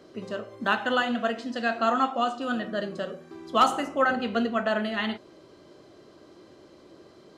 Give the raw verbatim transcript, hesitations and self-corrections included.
పించారు. డాక్టర్లు ఆయన్ని పరీక్షించగా corona positive అని నిర్ధారించారు. శ్వాస తీసుకోవడానికి ఇబ్బంది పడ్డారని ఆయన